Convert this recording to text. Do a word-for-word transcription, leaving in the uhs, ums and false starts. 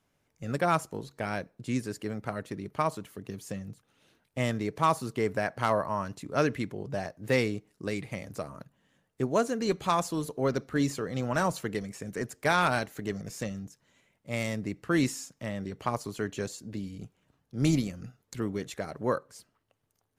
in the Gospels, God, Jesus giving power to the apostles to forgive sins. And the apostles gave that power on to other people that they laid hands on. It wasn't the apostles or the priests or anyone else forgiving sins. It's God forgiving the sins. And the priests and the apostles are just the medium through which God works.